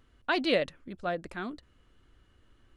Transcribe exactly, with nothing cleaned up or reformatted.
"I did," replied the Count.